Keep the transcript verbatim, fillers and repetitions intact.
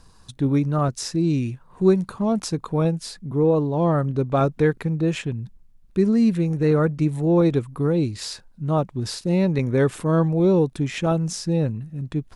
do we not see who in consequence grow alarmed about their condition, believing they are devoid of grace, notwithstanding their firm will to shun sin and to